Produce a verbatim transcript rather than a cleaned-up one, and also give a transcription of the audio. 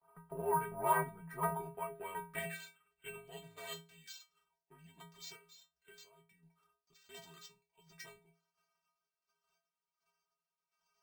born and roamed in the jungle by wild beasts, and among wild beasts, where you would possess, as I do, the fatalism of the jungle.